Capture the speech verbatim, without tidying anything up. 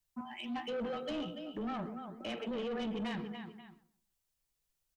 Em đã yêu đương đi, đúng không? Em với người yêu em thế nào?